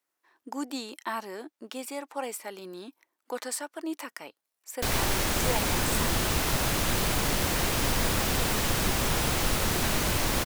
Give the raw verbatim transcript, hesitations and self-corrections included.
गुदि आरो गेजेर फरायसालिनि गथ'साफोरनि थाखाय सोरखारि जिरायनाय सान।